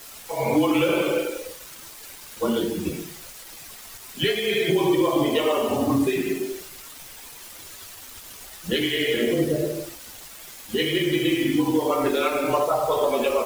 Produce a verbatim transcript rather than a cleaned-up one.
góor la wala jigéen léegi góor di wax ni jabar bëggul sëy léegi-léegi dañ koy def léegi-léegi di dégg góor boo xam ne danaa ma sax ko sama jabar